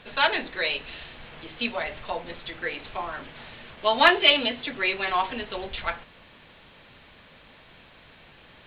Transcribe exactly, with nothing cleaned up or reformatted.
The sun is gray. You see why it's called Mister Gray's farm. Well, one day Mister Gray went off in his old truck